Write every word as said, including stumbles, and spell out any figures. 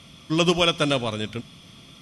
ഉള്ളതുപോലെ തന്നെ പറഞ്ഞിട്ടുണ്ട്.